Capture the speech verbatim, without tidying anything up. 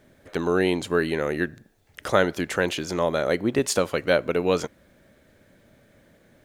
the Marines where, you know, you're climbing through trenches and all that. Like, we did stuff like that, but it wasn't